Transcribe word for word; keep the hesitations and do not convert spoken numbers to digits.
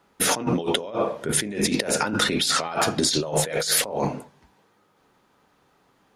Im Frontmotor befindet sich das Antriebsrad des Laufwerks vorn.